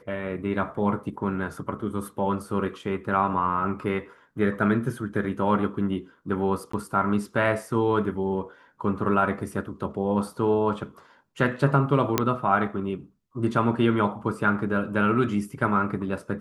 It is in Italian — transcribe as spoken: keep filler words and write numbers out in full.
eh, dei rapporti con soprattutto sponsor, eccetera, ma anche direttamente sul territorio, quindi devo spostarmi spesso, devo controllare che sia tutto a posto, cioè, c'è c'è tanto lavoro da fare, quindi diciamo che io mi occupo sia anche de- della logistica, ma anche degli aspetti